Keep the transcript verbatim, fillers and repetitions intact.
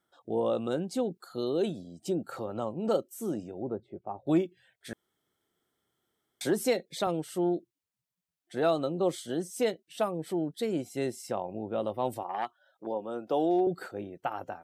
我们就可以尽可能的自由的去发挥，只实现上述，只要能够实现上述这些小目标的方法，我们都可以大胆